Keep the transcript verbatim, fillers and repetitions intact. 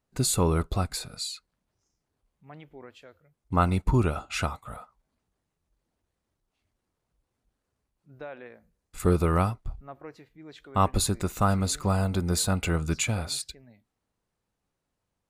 the solar plexus, Manipura chakra, Manipura chakra. Further up, opposite the thymus gland in the center of the chest,